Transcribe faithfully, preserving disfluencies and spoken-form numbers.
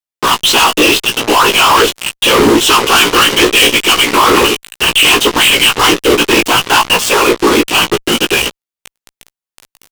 Crops nowadays in the morning hours, so sometime during midday becoming northerly, and a chance of raining at right through the daytime, not necessarily for a time, but through the day.